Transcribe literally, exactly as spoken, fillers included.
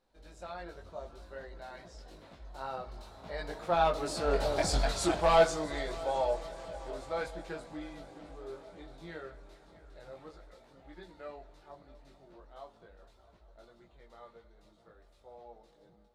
The design of the club was very nice, um, and the crowd was uh, surprisingly involved. It was nice because we, we were in here, and it wasn't, we didn't know how many people were out there, and then we came out and it was very full. And